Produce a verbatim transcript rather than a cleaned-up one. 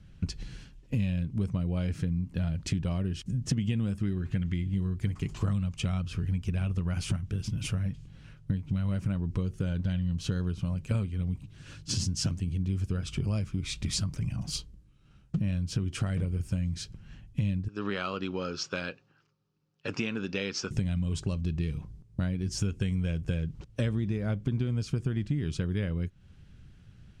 and with my wife and uh, two daughters. To begin with, we were going to be, we were going to get grown-up jobs. We were going to get out of the restaurant business, right? My wife and I were both uh, dining room servers. We're like, oh, you know, we, this isn't something you can do for the rest of your life. We should do something else. And so we tried other things. And the reality was that at the end of the day, it's the thing I most love to do, right? It's the thing that, that every day, I've been doing this for thirty-two years. Every day I wake